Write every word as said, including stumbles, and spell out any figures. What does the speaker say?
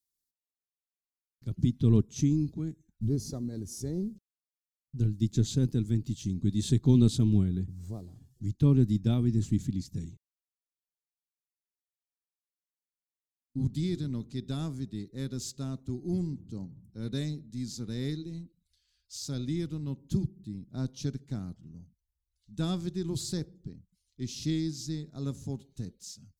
capitolo cinque, deux Samuel cinq, dal diciassette al venticinque di Seconda Samuele. Voilà. Vittoria di Davide sui Filistei. Udirono che Davide era stato unto re di Israele, salirono tutti a cercarlo. Davide lo seppe e scese alla fortezza.